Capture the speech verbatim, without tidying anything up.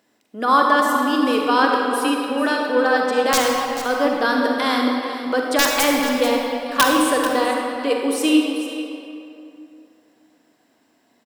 नौ दस म्हीने बाद उसी थोह्ड़ा थोह्ड़ा जेह्ड़ा ऐ अगर दंद हैन बच्चा हैल्दी ऐ खाई सकदा ऐ ते उसी